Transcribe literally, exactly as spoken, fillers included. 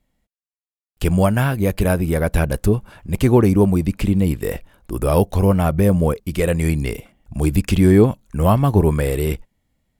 Kĩmwana gĩa kĩrathi gĩa gatandatũ nĩ kĩgũrĩirwo mũithikiri nĩ ithe thutha wa gũkorwo namba ĩmwe igeranio-inĩ. Mũithikiri ũyũ nĩ wa magũrũ merĩ.